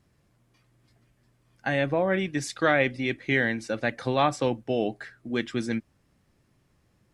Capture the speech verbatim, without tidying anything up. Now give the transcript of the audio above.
I have already described the appearance of that colossal bulk which was impaled.